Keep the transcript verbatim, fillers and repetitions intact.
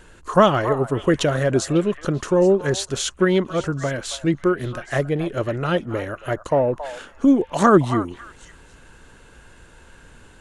cry over which I had as little control as the scream uttered by a sleeper in the agony of a nightmare, I called, "Who are you?"